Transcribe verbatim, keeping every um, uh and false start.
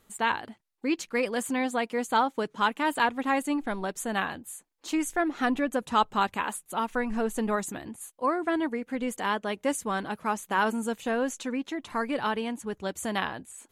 instead. Reach great listeners like yourself with podcast advertising from Libsyn Ads. Choose from hundreds of top podcasts offering host endorsements, or run a reproduced ad like this one across thousands of shows to reach your target audience with Libsyn Ads.